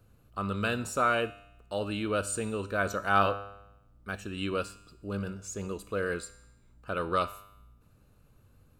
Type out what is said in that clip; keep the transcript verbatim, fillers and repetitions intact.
On the men's side, all the U S singles guys are out. Actually, the U S women singles players had a rough